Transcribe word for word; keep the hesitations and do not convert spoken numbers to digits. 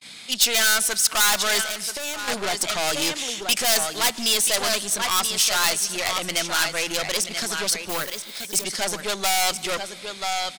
Patreon subscribers and family, we like to call you, because like Mia said, we're making some awesome strides here at M and M Live Radio, but it's because of your support. It's because of your love, your